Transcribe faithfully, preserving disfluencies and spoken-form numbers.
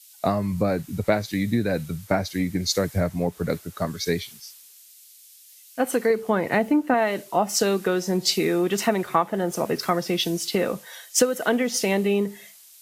Um, but the faster you do that, the faster you can start to have more productive conversations. That's a great point. I think that also goes into just having confidence about these conversations too. So it's understanding